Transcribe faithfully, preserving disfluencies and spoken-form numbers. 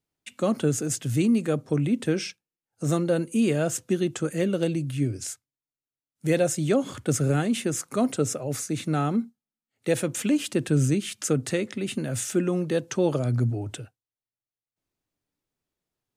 Gottes ist weniger politisch, sondern eher spirituell religiös. Wer das Joch des Reiches Gottes auf sich nahm, der verpflichtete sich zur täglichen Erfüllung der Tora-Gebote.